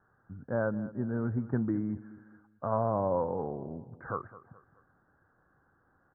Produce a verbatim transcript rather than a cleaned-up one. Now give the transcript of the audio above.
And, you know, he can be, oh, terse.